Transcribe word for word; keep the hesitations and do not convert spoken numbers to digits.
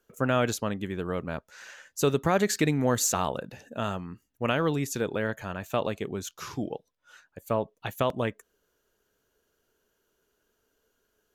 For now, I just want to give you the roadmap. So the project's getting more solid. Um, when I released it at Laracon, I felt like it was cool. I felt I felt like